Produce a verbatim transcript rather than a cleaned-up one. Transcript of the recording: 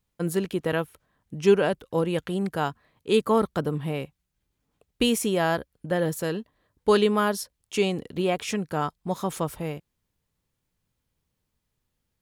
منزل کی طرف جرأت اور یقین کا ایک اور قدم ہے پی سی آر دراصل پولیمارز چین ری ایکشن کا مخفف ہے۔